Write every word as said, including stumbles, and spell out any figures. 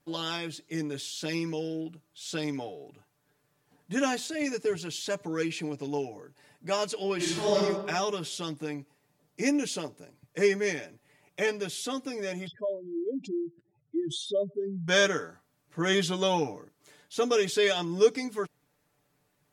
lives in the same old, same old. Did I say that there's a separation with the Lord? God's always calling you out of something into something. Amen. And the something that he's calling you into is something better. Praise the Lord. Somebody say, I'm looking for